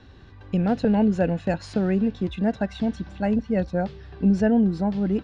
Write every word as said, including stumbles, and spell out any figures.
Et maintenant, nous allons faire Soarin', qui est une attraction type Flying Theater, où nous allons nous envoler